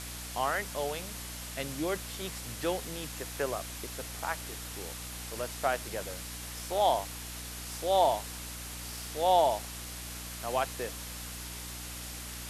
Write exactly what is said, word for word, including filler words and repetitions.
aren't Oing, and your cheeks don't need to fill up. It's a practice tool. So let's try it together. Slaw, slaw, slaw. Now watch this.